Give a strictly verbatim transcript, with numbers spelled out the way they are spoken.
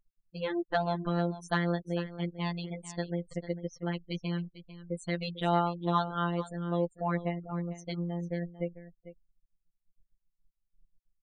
The young fellow boiled silently, and Annie instantly took a dislike to him. His heavy jaw, long eyes, and low forehead almost hidden under a figure.